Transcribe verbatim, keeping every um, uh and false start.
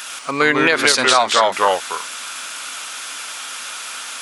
A magnificent, a magnificent golfer. golfer.